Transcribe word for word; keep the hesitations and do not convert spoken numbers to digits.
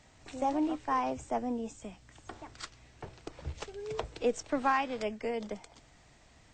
seventy-five seventy-six. It's provided a good